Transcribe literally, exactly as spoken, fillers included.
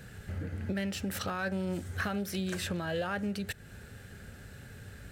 Menschen fragen, haben sie schon mal Ladendiebstahl